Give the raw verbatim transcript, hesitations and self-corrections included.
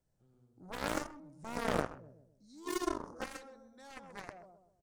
Right there. You right never